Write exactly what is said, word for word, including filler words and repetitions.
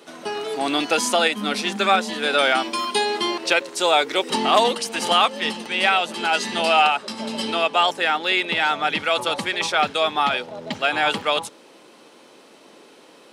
Un, un tas salīdzinoši izdevās, izveidojām četru cilvēku grupu. Augsti slapji, bija jāuzmanās no, no baltajām līnijām, arī braucot finišā domāju, lai neuzbraucu